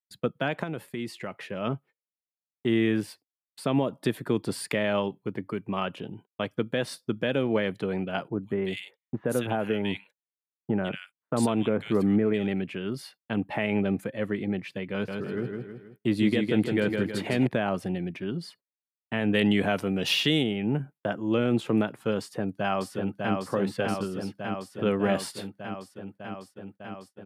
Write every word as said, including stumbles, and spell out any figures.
But that kind of fee structure is somewhat difficult to scale with a good margin. Like the best, the better way of doing that would be instead of having, you know, someone go through a million images and paying them for every image they go through, is you get them to go through ten thousand images, and then you have a machine that learns from that first ten thousand and processes the rest